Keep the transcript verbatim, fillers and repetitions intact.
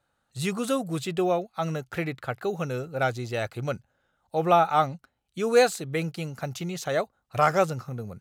जिगुजौ गुजिद' आव आंनो क्रेडिट कार्डखौ होनो राजि जायाखैमोन अब्ला आं इउ एस बेंकिं खान्थिनि सायाव रागा जोंखांदोंमोन!